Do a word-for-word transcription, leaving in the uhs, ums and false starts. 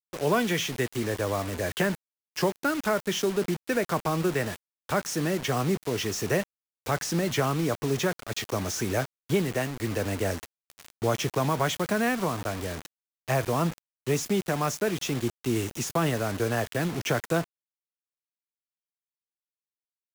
olanca şiddetiyle devam ederken, çoktan tartışıldı, bitti ve kapandı denen Taksim'e cami projesi de Taksim'e cami yapılacak açıklamasıyla yeniden gündeme geldi. Bu açıklama Başbakan Erdoğan'dan geldi. Erdoğan, resmi temaslar için gittiği İspanya'dan dönerken uçakta